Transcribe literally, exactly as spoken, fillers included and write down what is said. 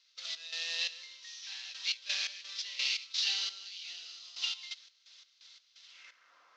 Happy birthday to you.